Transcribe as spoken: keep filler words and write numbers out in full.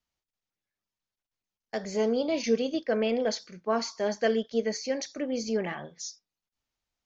Examina jurídicament les propostes de liquidacions provisionals.